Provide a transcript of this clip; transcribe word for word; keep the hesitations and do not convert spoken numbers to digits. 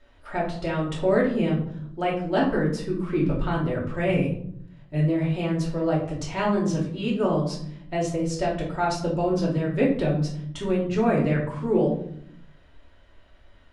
crept down toward him like leopards who creep upon their prey, and their hands were like the talons of eagles as they stepped across the bones of their victims to enjoy their cruel